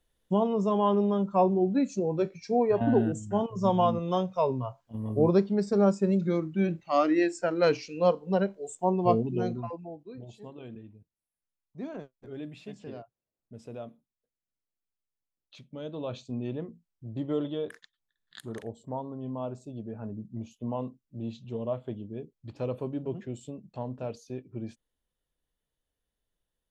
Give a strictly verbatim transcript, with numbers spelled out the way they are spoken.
Osmanlı zamanından kalma olduğu için oradaki çoğu yapı da Osmanlı zamanından kalma. Anladım. Oradaki mesela senin gördüğün tarihi eserler, şunlar bunlar hep Osmanlı doğru, vaktinden doğru. kalma olduğu Bosna için. Bosna da öyleydi. Değil mi? Öyle bir şey mesela. ki mesela çıkmaya dolaştın diyelim, bir bölge böyle Osmanlı mimarisi gibi, hani bir Müslüman bir coğrafya gibi, bir tarafa bir bakıyorsun tam tersi Hristiyan